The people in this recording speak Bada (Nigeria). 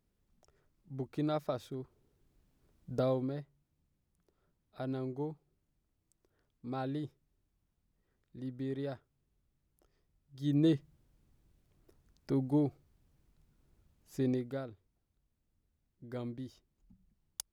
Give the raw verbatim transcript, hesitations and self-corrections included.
Burkina Faso, Dahomey, Anango, Mali, Liberia, Guinée, Togo, Sénégal, Gambie.